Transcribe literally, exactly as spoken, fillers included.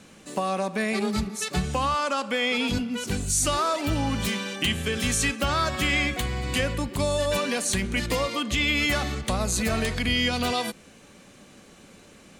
Parabéns, parabéns, saúde e felicidade, que tu colha sempre todo dia, paz e alegria na lavoura.